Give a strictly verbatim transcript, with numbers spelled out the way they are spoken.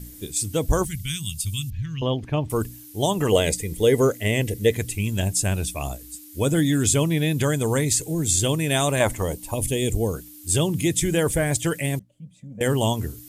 It's the perfect balance of unparalleled comfort, longer-lasting flavor, and nicotine that satisfies. Whether you're zoning in during the race or zoning out after a tough day at work, Zone gets you there faster and keeps you there longer.